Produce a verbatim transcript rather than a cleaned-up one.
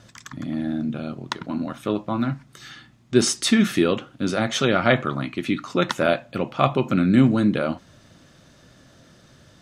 and uh, we'll get one more Philip on there. This to field is actually a hyperlink. If you click that, it'll pop open a new window.